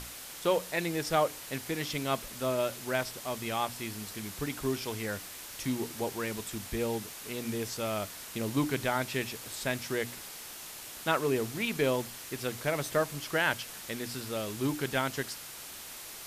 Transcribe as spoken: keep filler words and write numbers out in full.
So ending this out and finishing up the rest of the offseason is going to be pretty crucial here to what we're able to build in this, uh, you know, Luka Doncic-centric, not really a rebuild, it's a kind of a start from scratch. And this is uh, Luka Doncic